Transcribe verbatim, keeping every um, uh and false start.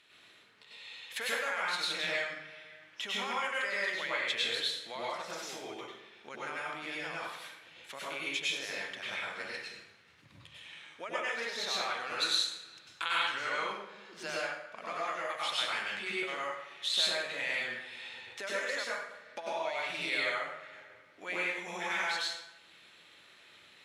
Philip answered him, two hundred days' wages worth of food would not be enough for each of them to have a little. One of his disciples, Andrew, the brother of Simon Peter, said to him, there is a boy here who has